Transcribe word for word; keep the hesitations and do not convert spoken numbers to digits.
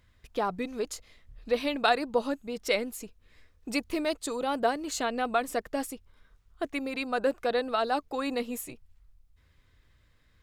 Cabin ਵਿੱਚ ਰਹਿਣ ਬਾਰੇ ਬਹੁਤ ਬੇਚੈਨ ਸੀ ਜਿੱਥੇ ਮੈਂ ਚੋਰਾਂ ਦਾ ਨਿਸ਼ਾਨਾ ਬਣ ਸਕਦਾ ਸੀ ਅਤੇ ਮੇਰੀ ਮਦਦ ਕਰਨ ਵਾਲਾ ਕੋਈ ਨਹੀਂ ਸੀ।